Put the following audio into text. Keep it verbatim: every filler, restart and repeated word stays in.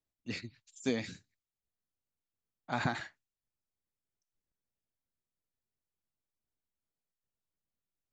Sí, ajá.